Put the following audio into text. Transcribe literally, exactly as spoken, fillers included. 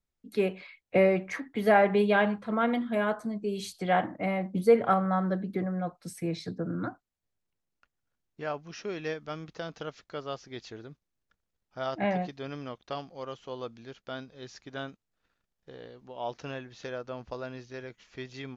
ki e, çok güzel bir, yani tamamen hayatını değiştiren e, güzel anlamda bir dönüm noktası yaşadın mı? Ya bu şöyle, ben bir tane trafik kazası geçirdim. Evet. Hayattaki dönüm noktam orası olabilir. Ben eskiden e, bu altın elbiseli adam falan izleyerek feci